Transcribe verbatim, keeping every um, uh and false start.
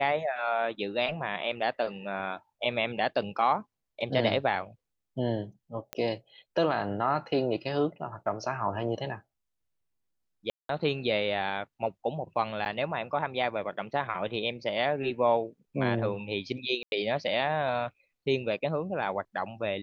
cái ờ, dự án mà em đã từng ờ, em em đã từng có, em sẽ để Ừ, vào. ừ, ok. Tức là nó thiên về cái hướng là hoạt động xã hội hay như thế nào? Nó thiên về à, một cũng một phần là nếu mà em có tham gia về hoạt động xã hội thì em sẽ ghi vô, mà Ừ, thường thì sinh viên thì nó sẽ ờ, thiên về cái hướng là hoạt động về